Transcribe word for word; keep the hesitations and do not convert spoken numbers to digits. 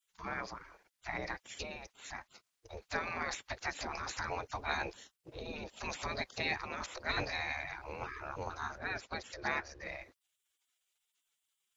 Mas a hierarquia, etcétera. Então, a expectativa nossa era muito grande, e em função de que a nossa grande é uma, uma das grandes quantidades de